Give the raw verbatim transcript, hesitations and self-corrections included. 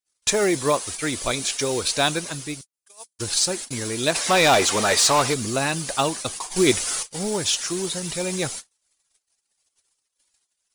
Terry brought the three pints Joe was standing, and begob, the sight nearly left my eyes when I saw him land out a quid. Oh, as true as I'm telling you.